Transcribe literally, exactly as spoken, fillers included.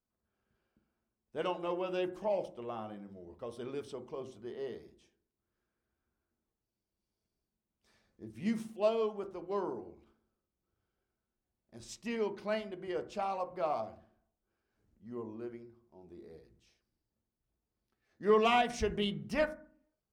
They don't know whether they've crossed the line anymore because they live so close to the edge. If you flow with the world and still claim to be a child of God, you're living on the edge. Your life should be different.